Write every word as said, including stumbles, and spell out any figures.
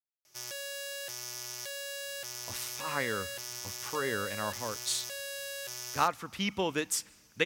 a fire of prayer in our hearts. God, for people that they